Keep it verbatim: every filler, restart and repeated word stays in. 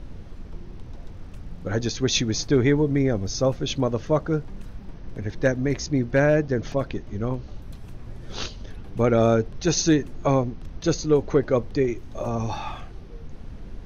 But I just wish she was still here with me. I'm a selfish motherfucker. And if that makes me bad, then fuck it, you know. But uh, just a, um, just a little quick update. Uh,